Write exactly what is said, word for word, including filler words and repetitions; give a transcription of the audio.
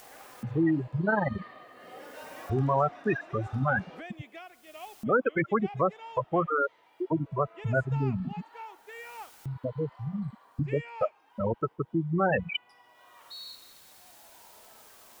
Вы знали. Вы молодцы, что знали. Но это приходит в вас, похоже, приходит в вас на время. А вот то, что ты знаешь.